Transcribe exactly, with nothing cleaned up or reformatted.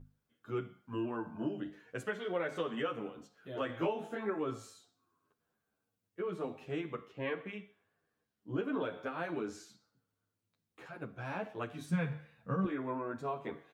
good more movie, especially when I saw the other ones. Yeah. Like Goldfinger was, it was okay but campy. Live and Let Die was kind of bad, like you said earlier when we were talking.